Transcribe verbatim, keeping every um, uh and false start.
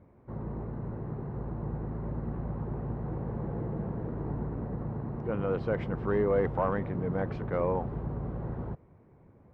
Got another section of freeway, Farmington, New Mexico.